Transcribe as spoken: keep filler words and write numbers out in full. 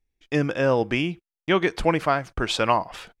M L B, you'll get twenty-five percent off.